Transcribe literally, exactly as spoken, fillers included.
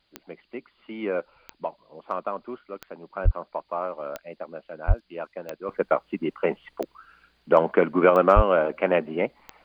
Je m'explique. Si, euh, bon, on s'entend tous là que ça nous prend un transporteur euh, international, puis Air Canada fait partie des principaux. Donc, euh, le gouvernement euh, canadien